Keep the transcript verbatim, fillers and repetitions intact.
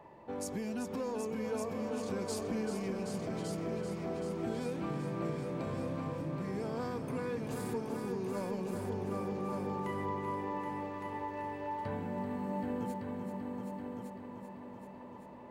It's been a glorious experience. We are grateful, Lord.